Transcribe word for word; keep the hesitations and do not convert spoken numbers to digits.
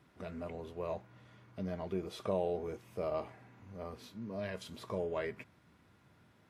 gunmetal as well. And then I'll do the skull with, uh, uh, I have some skull white.